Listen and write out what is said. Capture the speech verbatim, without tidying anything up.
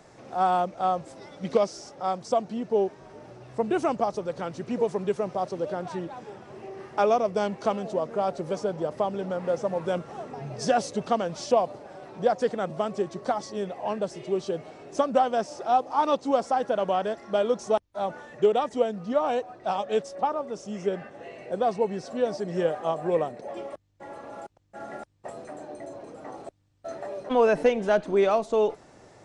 um, um, because um, some people from different parts of the country, people from different parts of the country, a lot of them come into Accra to visit their family members, some of them just to come and shop. They are taking advantage to cash in on the situation. Some drivers uh, are not too excited about it, but it looks like um, they would have to endure it. Uh, it's part of the season, and that's what we're experiencing here, uh, Roland. Some of the things that we also